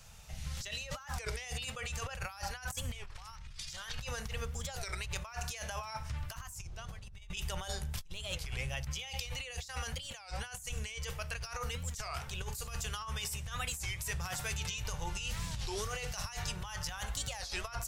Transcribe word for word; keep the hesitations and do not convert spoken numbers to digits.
चलिए बात करते हैं अगली बड़ी खबर। राजनाथ सिंह ने मां जानकी मंदिर में पूजा करने के बाद किया दावा, कहा सीतामढ़ी में भी कमल खिलेगा ही खिलेगा। जी हां, केंद्रीय रक्षा मंत्री राजनाथ सिंह ने जब पत्रकारों ने पूछा कि लोकसभा चुनाव में सीतामढ़ी सीट से भाजपा की जीत होगी, तो उन्होंने कहा कि मां जानकी के आशीर्वाद